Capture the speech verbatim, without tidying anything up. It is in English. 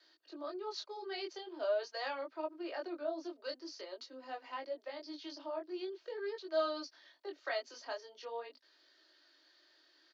But among your schoolmates and hers, there are probably other girls of good descent who have had advantages hardly inferior to those that Frances has enjoyed.